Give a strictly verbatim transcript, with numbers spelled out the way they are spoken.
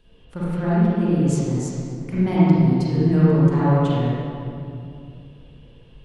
For friend hideousness, commend me to the noble dowager.